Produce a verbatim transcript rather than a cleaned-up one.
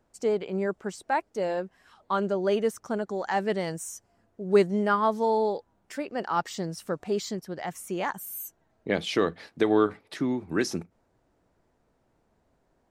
interested in your perspective on the latest clinical evidence with novel treatment options for patients with F C S. Yeah, sure. There were two recent